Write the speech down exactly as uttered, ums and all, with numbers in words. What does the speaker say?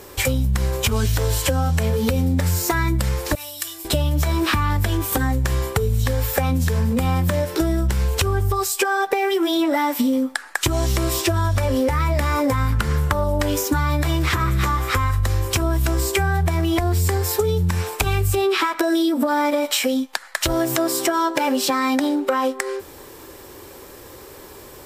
Tree, joyful strawberry in the sun, playing games and having fun. With your friends you're never blue. Joyful strawberry, we love you. Joyful strawberry, la la la, always smiling, ha ha ha. Joyful strawberry, oh so sweet, dancing happily, what a treat. Joyful strawberry, shining bright.